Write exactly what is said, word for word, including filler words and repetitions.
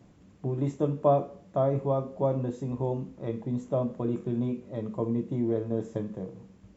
Mugliston Park, Thye Hua Kwan Nursing Home and Queenstown Polyclinic and Community Wellness Centre